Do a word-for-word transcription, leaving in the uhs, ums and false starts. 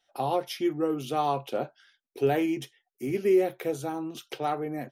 Archie Rosata played Elia Kazan's clarinet